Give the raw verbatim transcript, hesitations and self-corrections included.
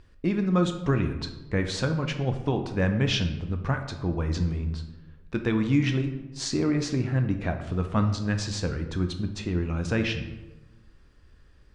Even the most brilliant gave so much more thought to their mission than the practical ways and means, that they were usually seriously handicapped for the funds necessary to its materialization.